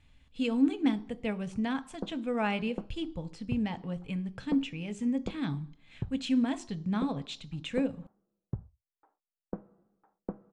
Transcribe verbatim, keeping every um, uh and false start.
He only meant that there was not such a variety of people to be met with in the country as in the town, which you must acknowledge to be true.